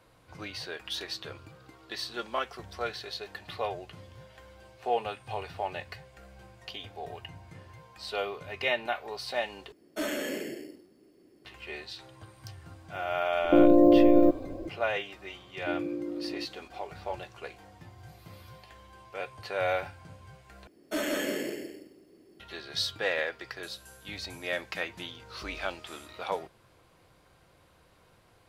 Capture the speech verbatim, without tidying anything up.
research system. This is a microprocessor controlled four note polyphonic keyboard. So again, that will send messages uh, to play the um, system polyphonically. But uh, it is a spare because using the M K B three hundred, the whole